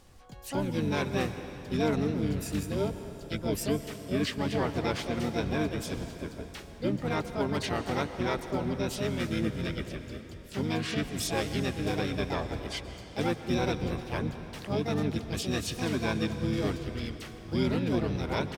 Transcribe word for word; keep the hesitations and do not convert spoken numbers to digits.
Son günlerde Dilara'nın uyumsuzluğu egosu yarışmacı arkadaşlarını da neredeyse bıktırdı. Dün platforma çarparak platformu da sevmediğini dile getirdi. Ömer Şef ise yine Dilara ile dalga geçti. Evet, Dilara dururken Tolga'nın gitmesine sitem edenleri duyuyor gibiyim. Buyurun yorumlara.